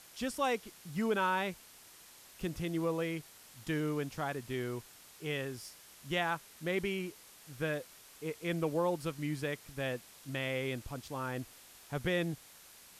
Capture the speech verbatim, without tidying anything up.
just like you and I continually do and try to do is, yeah, maybe the in the worlds of music that May and Punchline have been